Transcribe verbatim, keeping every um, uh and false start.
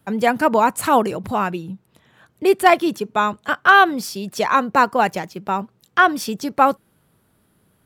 暗时较无啊臭流破味。你早起一包，啊暗时食暗饱，搁来食一包，暗时即包